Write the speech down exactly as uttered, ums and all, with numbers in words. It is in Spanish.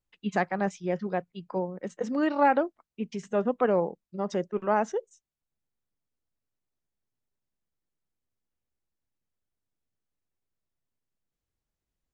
y sacan así a su gatico. Es, es muy raro y chistoso, pero no sé, ¿tú lo haces?